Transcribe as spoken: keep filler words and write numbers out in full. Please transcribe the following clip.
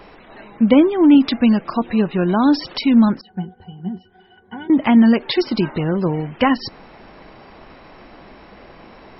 Then you'll need to bring a copy of your last two months' rent payments and an electricity bill or gas